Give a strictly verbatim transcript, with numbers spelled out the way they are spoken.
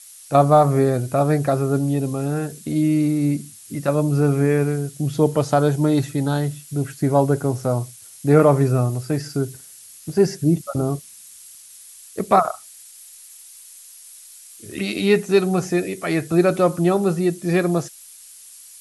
Estava a ver, estava em casa da minha irmã e, e estávamos a ver, começou a passar as meias finais do Festival da Canção, da Eurovisão. Não sei se, não sei se viste ou não. Epá, i- ia dizer uma cena, epá, ia pedir a tua opinião, mas ia dizer uma cena.